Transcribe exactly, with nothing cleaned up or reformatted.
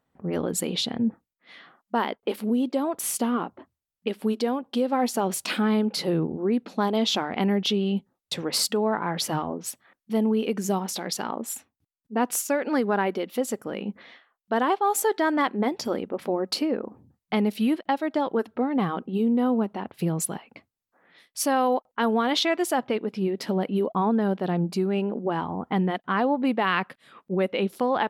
realization. But if we don't stop, if we don't give ourselves time to replenish our energy, to restore ourselves, then we exhaust ourselves. That's certainly what I did physically, but I've also done that mentally before too. And if you've ever dealt with burnout, you know what that feels like. So I want to share this update with you to let you all know that I'm doing well and that I will be back with a full episode